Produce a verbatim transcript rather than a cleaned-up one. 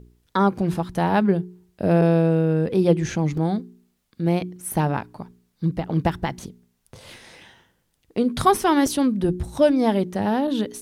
inconfortable euh, et il y a du changement, mais ça va, quoi. On perd, on perd pas pied. Une transformation de premier étage,